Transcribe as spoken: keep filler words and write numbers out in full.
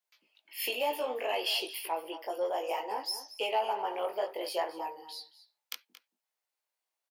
Filla d'un Rashid fabricador de llanes, era la menor de tres germanes.